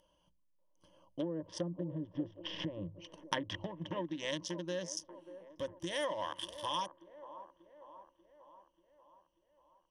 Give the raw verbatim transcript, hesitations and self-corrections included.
or if something has just changed. I don't know the answer to this, but there are hot